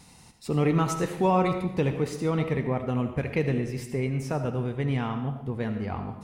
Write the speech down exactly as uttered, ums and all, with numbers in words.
Sono rimaste fuori tutte le questioni che riguardano il perché dell'esistenza, da dove veniamo, dove andiamo.